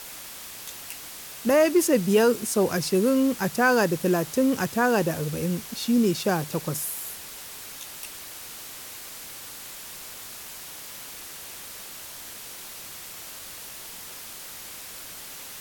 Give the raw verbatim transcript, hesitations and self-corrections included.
ɗaya bisa biyar sau ashirin a tara da talatin a tara da arba'in shi ne sha takwas.